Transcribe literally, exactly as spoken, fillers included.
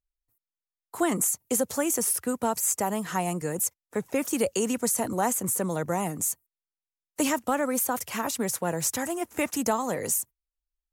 Quince is a place to scoop up stunning high-end goods for fifty to eighty percent less than similar brands. They have buttery soft cashmere sweaters starting at fifty dollars.